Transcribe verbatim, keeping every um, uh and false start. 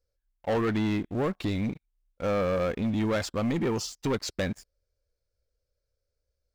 already working uh, in the U S, but maybe it was too expensive.